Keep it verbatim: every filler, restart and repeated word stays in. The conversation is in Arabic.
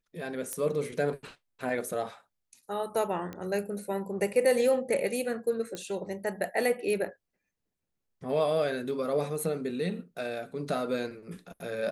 يعني بس برضه مش بتعمل حاجة بصراحة. اه طبعا، الله يكون في عونكم، ده كده اليوم تقريبا كله في الشغل، انت اتبقالك ايه بقى؟ هو اه يعني دوب اروح مثلا بالليل، آه كنت تعبان، آه